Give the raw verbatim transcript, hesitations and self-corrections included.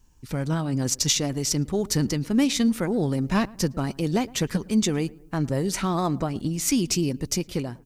for allowing us to share this important information for all impacted by electrical injury and those harmed by E C T in particular.